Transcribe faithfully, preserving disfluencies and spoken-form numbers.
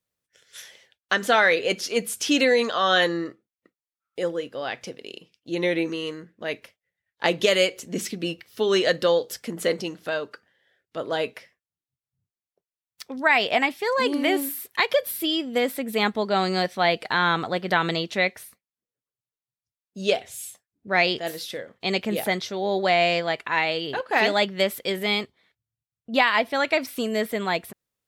I'm sorry. It's it's teetering on illegal activity. You know what I mean? Like, I get it. This could be fully adult consenting folk, but like... Right. And I feel like mm. this, I could see this example going with like, um, like a dominatrix. Yes. Right. That is true. In a consensual yeah. way. Like, I okay. feel like this isn't, yeah, I feel like I've seen this in like